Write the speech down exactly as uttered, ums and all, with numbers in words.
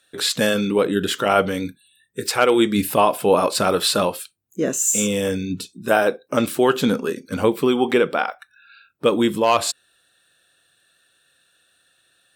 extend what you're describing, it's how do we be thoughtful outside of self? Yes. And that, unfortunately, and hopefully we'll get it back, but we've lost